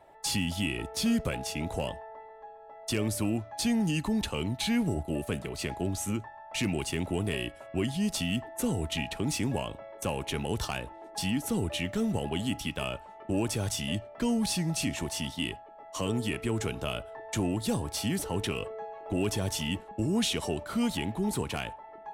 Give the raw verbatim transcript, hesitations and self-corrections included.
企业基本情况。江苏京泥工程织物股份有限公司是目前国内唯一集造纸成型网、造纸毛毯及造纸干网为一体的国家级高新技术企业，行业标准的主要起草者，国家级博士后科研工作站。